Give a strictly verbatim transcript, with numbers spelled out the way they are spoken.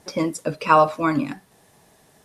inhabitants of California.